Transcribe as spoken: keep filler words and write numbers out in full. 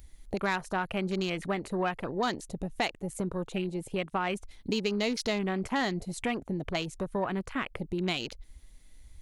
The Graustark engineers went to work at once to perfect the simple changes he advised, leaving no stone unturned to strengthen the place before an attack could be made.